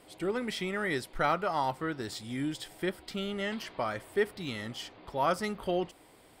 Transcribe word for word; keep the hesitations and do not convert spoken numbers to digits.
Sterling Machinery is proud to offer this used fifteen inch by fifty inch Clausing cold